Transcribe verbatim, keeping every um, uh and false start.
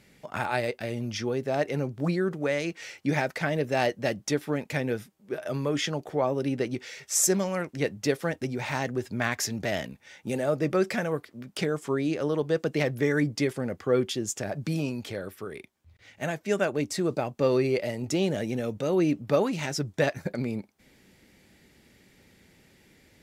I, I enjoy that in a weird way. You have kind of that that different kind of emotional quality that you similar yet different that you had with Max and Ben. You know, they both kind of were carefree a little bit, but they had very different approaches to being carefree. And I feel that way too about Bowie and Dana. You know, Bowie Bowie has a bet. I mean,